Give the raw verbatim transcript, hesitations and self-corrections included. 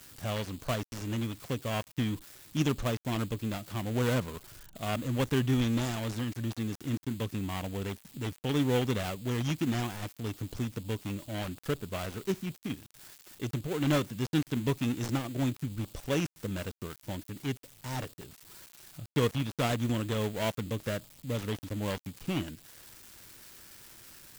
hotels and prices, and then you would click off to either Priceline or Booking dot com or wherever. Um, and what they're doing now is they're introducing this instant booking model where they they fully rolled it out, where you can now actually complete the booking on TripAdvisor if you choose. It's important to note that this instant booking is not going to replace the meta-search function. It's additive. So if you decide you want to go off and book that reservation somewhere else, you can.